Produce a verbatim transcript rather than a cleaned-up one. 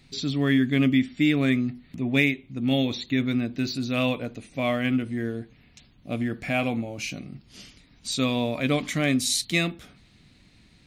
This is where you're going to be feeling the weight the most, given that this is out at the far end of your of your paddle motion. So I don't try and skimp